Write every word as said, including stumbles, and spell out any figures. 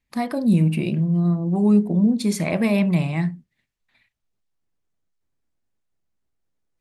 Thấy có nhiều chuyện ờ, vui cũng muốn chia sẻ với em nè.